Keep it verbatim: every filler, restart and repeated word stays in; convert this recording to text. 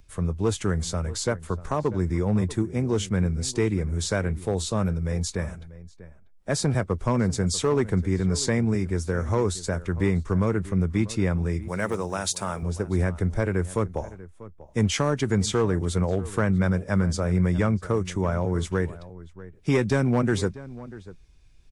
from the blistering sun except for probably the only two Englishmen in the stadium who sat in full sun in the main stand. Essendon opponents in Surly compete in the same league as their hosts after being promoted from the B T M League whenever the last time was that we had competitive football. In charge of in Surly was an old friend, Mehmet Emin Zaim, a young coach who I always rated. He had done wonders at